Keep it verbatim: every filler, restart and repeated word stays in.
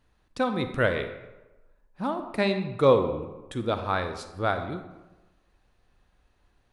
Tell me, pray, how came gold to the highest value?